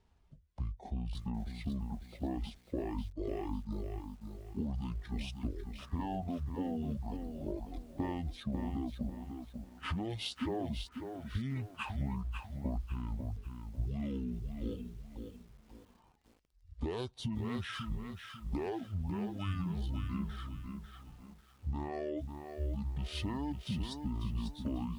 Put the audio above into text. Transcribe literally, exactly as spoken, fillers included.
because they're so depressed by life, or they just don't care to mold or run a fence or whatever, just out of hatred for him, will go. That's an issue. That really is an issue. Now, the DeSantis thing is like,